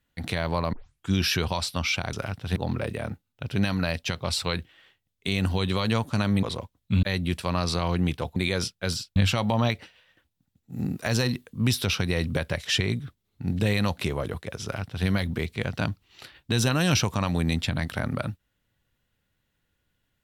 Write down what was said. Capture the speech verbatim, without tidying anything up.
kell valami külső hasznosságát, tehát gomb legyen. Tehát, hogy nem lehet csak az, hogy én hogy vagyok, hanem mi azok. Mm. Együtt van azzal, hogy mit ok. Ez, ez, és abban meg ez egy, biztos, hogy egy betegség, de én oké okay vagyok ezzel. Tehát én megbékéltem. De ezzel nagyon sokan amúgy nincsenek rendben.